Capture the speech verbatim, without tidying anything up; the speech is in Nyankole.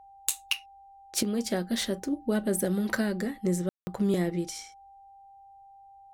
kimwe kyakashatu waabazamu nkaaga niziba makumyabiri.